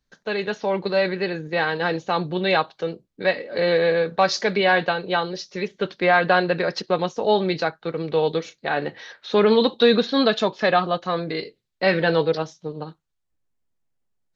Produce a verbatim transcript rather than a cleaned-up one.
Çıktılarıyla da sorgulayabiliriz yani. Hani sen bunu yaptın ve e, başka bir yerden yanlış twisted bir yerden de bir açıklaması olmayacak durumda olur. Yani sorumluluk duygusunu da çok ferahlatan bir evren olur aslında.